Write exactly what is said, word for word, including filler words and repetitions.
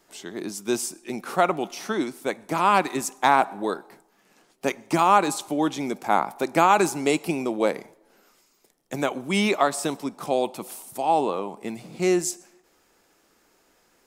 is this incredible truth that God is at work, that God is forging the path, that God is making the way, and that we are simply called to follow in his